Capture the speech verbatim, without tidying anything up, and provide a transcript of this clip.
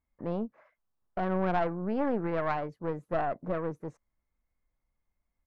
me. And what I really realized was that there was this